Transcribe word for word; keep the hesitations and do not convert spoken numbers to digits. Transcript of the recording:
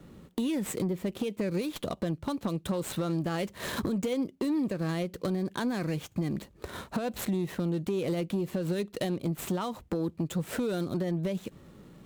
Ies in de verkehrte Richt op en Pontong-Toe schwimmen deit und den umdreht und in andere Richt nimmt. Hörbslü von der D L R G versucht, ähm, ins Lauchbooten zu führen und den Weg